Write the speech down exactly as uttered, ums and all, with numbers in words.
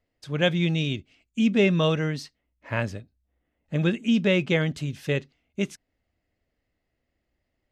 It's whatever you need. eBay Motors has it. And with eBay Guaranteed Fit, it's